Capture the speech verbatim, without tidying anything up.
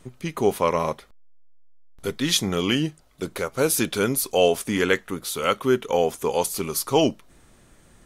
picofarad. Additionally, the capacitance of the electric circuit of the oscilloscope